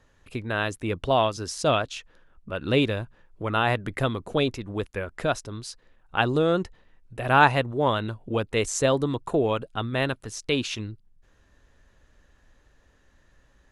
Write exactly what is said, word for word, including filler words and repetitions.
recognized the applause as such, but later, when I had become acquainted with their customs, I learned that I had won what they seldom accord a manifestation